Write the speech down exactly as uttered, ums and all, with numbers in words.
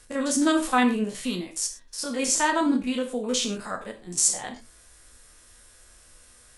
There was no finding the phoenix, so they sat on the beautiful wishing carpet and said,